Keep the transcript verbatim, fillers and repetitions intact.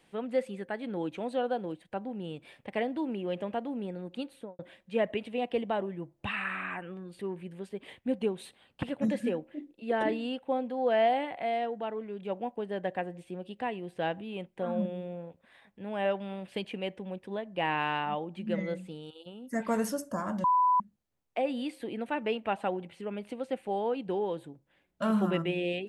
Vamos dizer assim, você tá de noite, onze horas da noite, tu tá dormindo, tá querendo dormir, ou então tá dormindo no quinto sono. De repente vem aquele barulho, pá, no seu ouvido, você, meu Deus, o que que aconteceu? E aí, quando é, é o barulho de alguma coisa da casa de cima que caiu, sabe? Aham. Então, não é um sentimento muito legal, digamos É. assim. Você acorda assustado. É isso, e não faz bem pra saúde, principalmente se você for idoso. Se for Aham. bebê,